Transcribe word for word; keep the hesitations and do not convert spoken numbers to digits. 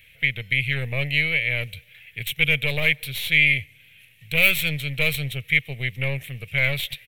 Happy to be here among you, and it's been a delight to see dozens and dozens of people we've known from the past